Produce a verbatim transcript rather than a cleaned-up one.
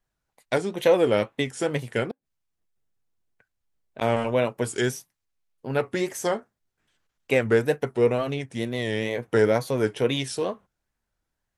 ¿Has escuchado de la pizza mexicana? Ah, bueno, pues es una pizza que en vez de pepperoni tiene pedazo de chorizo